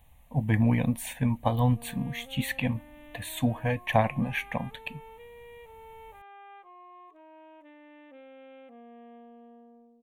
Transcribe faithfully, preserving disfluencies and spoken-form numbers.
obejmując swym palącym uściskiem te suche, czarne szczątki.